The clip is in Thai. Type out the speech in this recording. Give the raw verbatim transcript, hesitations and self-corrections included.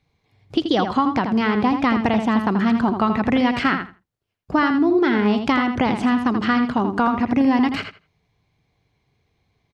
ที่เกี่ยวข้องกับงานด้านการประชาสัมพันธ์ของกองทัพเรือค่ะความมุ่งหมายการประชาสัมพันธ์ของกองทัพเรือนะคะ